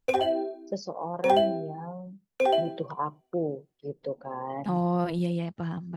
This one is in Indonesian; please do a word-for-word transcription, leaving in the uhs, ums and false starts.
seseorang yang butuh aku gitu kan. Oh, iya iya, paham